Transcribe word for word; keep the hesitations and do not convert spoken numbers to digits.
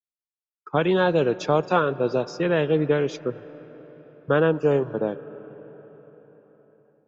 کاری نداره، چهار تا اندازه است، یه دقیقه بیدارش کنید. منم جای مادرم.